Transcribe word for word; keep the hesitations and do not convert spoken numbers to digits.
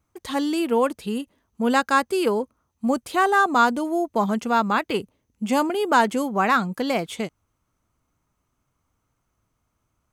તિરુથલ્લી રોડથી મુલાકાતીઓ મુથ્યાલામાદુવુ પહોંચવા માટે જમણી બાજુ વળાંક લે છે.